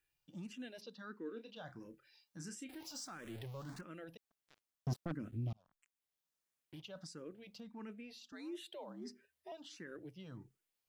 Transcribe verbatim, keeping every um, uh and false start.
Ancient and esoteric order of the Jackalope is a secret society devoted to unearthing forgotten knowledge. Each episode, we take one of these strange stories and share it with you.